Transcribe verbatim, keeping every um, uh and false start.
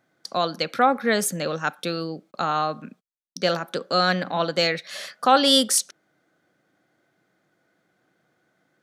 all their progress, and they will have to um, they'll have to earn all of their colleagues